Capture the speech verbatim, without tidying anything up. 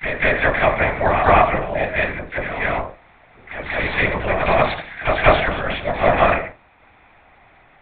make their company more profitable and, and you know, basically cost customers more money.